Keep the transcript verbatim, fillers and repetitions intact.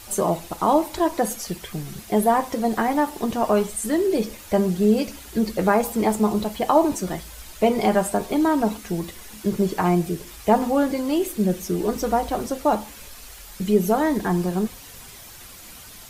dazu auch beauftragt, das zu tun. Er sagte, wenn einer unter euch sündigt, dann geht und weist ihn erstmal unter vier Augen zurecht. Wenn er das dann immer noch tut und nicht einsieht, dann hole den Nächsten dazu und so weiter und so fort. Wir sollen anderen